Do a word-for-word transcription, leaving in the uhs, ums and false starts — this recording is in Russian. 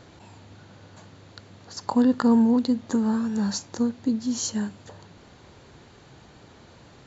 сколько будет два на сто пятьдесят